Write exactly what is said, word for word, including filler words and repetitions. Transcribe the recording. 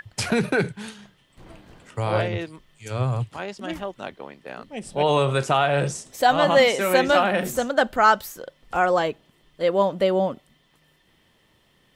Try. Why is, yeah. Why is my health not going down? All of the tires. Some oh, of the so some of tires. some of the props are like they won't they won't